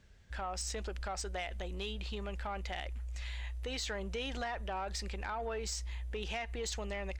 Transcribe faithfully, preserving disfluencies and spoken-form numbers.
Cause, simply because of that. They need human contact. These are indeed lap dogs and can always be happiest when they're in the